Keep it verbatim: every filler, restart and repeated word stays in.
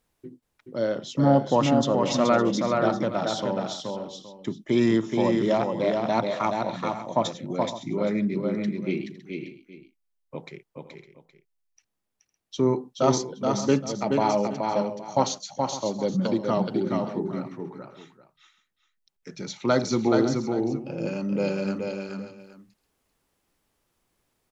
Uh, small uh, portions small of the salary will be deducted as source to pay for their, their, that half of half cost cost you wearing the wearing the pay. Okay, okay, okay. So that's so that's a bit that's about about cost cost of the medical medical program. program. It is flexible, flexible and. Uh, and uh,